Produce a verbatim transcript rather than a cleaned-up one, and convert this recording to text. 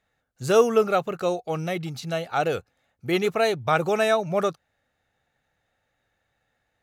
जौ लोंग्राफोरखौ अननाय दिन्थिनाय आरो बेनिफ्राय बारग'नायाव मदद